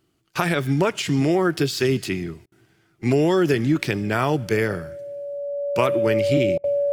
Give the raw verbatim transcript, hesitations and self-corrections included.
I have much more to say to you, more than you can now bear. But when he,